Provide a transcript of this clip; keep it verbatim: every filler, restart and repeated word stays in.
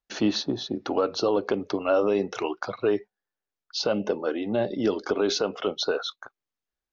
Edificis situats a la cantonada entre el carrer Santa Marina i el carrer Sant Francesc.